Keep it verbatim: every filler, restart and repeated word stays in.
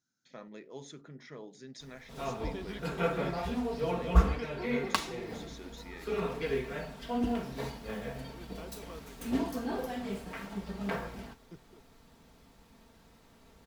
family also controls international speedway association.